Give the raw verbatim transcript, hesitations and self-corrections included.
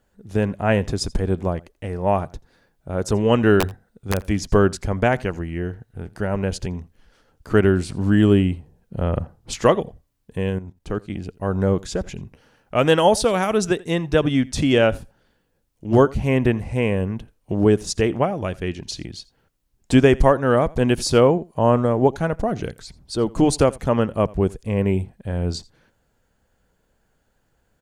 than I anticipated, like a lot. Uh, it's a wonder that these birds come back every year. Uh, ground nesting critters really uh, struggle, and turkeys are no exception. And then also, how does the N W T F work hand in hand with state wildlife agencies? Do they partner up, and if so, on uh, what kind of projects? So cool stuff coming up with Annie as